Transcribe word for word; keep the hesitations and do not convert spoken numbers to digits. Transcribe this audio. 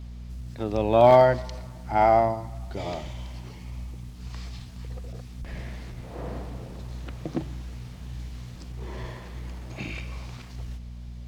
to the Lord our God.